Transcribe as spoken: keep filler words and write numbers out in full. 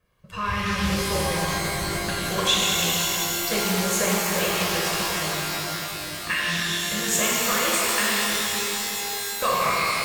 Pine and before, unfortunately, taking the same fate as before, and in the same place, and God.